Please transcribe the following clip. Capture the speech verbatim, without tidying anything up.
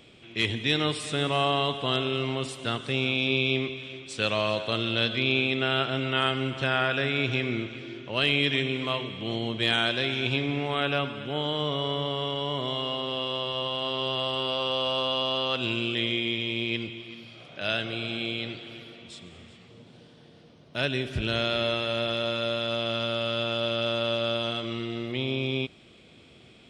اهدنا الصراط المستقيم صراط الذين أنعمت عليهم غير المغضوب عليهم ولا الضالين آمين. ألف لام